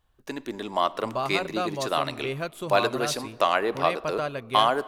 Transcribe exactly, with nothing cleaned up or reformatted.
ത്തിന് പിന്നിൽ മാത്രം കേന്ദ്രീകരിച്ചതാണെങ്കിൽ വലതുവശം താഴെ ഭാഗത്ത് ആഴ